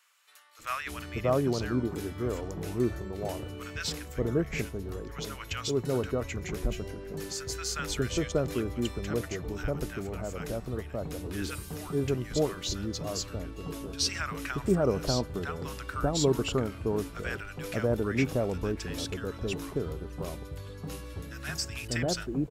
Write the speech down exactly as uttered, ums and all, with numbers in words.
The value when immediately is zero when removed from the water. But in this configuration, but in this configuration there was no adjustment, there was no adjustment for temperature change. Since this sensor Since is, this used, is used in liquid, the temperature will have a definite effect on the reader. It is important to use our sense in the to see how to account, to see how to account for, for this, download the current source code. I've added a new calibration method that takes care of this problem. And that's the E